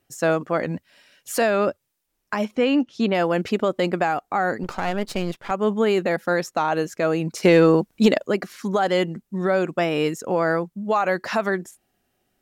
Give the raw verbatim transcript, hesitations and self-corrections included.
so important. So I think, you know, when people think about art and climate change, probably their first thought is going to, you know, like flooded roadways or water covered